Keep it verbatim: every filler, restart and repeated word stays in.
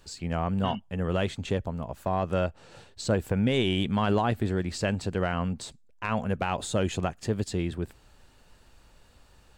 You know, I'm not in a relationship. I'm not a father. So for me, my life is really centered around out and about social activities with